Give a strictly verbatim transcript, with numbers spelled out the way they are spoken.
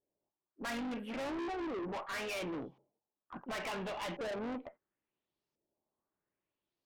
Mae'n frown o enw, ac mae ganddo adenydd